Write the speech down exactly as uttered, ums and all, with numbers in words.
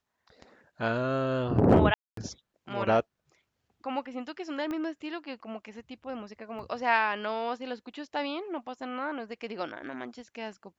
Ah, Morat, es Morat. Morat. Como que siento que son del mismo estilo que como que ese tipo de música, como, o sea, no, si lo escucho está bien, no pasa nada, no es de que digo, no, no manches, qué asco,